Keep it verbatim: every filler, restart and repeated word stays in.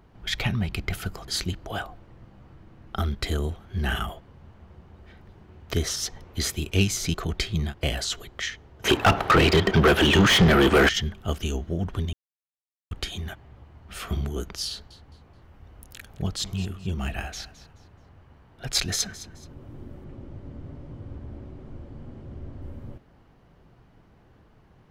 which can make it difficult to sleep well. Until now. This is the A C Cortina Air Switch, the upgraded and revolutionary version of the award-winning Cortina from Woods. What's new, you might ask? Let's listen.